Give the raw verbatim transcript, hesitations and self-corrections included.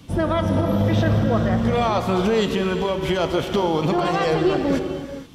На вас будут пешеходы. Прекрасно, с женщиной пообщаться, что вы, ну, конечно.